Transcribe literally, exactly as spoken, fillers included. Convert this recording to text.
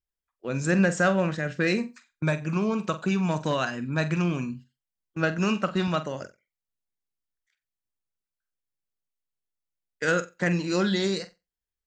ونزلنا سوا ومش عارف ايه. مجنون تقييم مطاعم، مجنون. مجنون تقييم مطاعم. آه، كان يقول لي ايه؟